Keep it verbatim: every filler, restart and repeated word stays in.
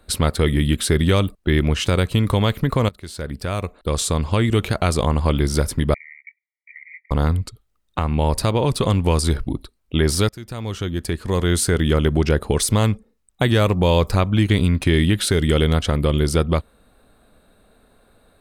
قسمت‌های یک سریال به مشترکین کمک می‌کند که سریع‌تر داستان‌هایی را که از آنها لذت می‌برند، اما تبعات آن واضح بود. لذت تماشای تکرار سریال بوجک هورسمن اگر با تبلیغ این که یک سریال نچندان لذت بخش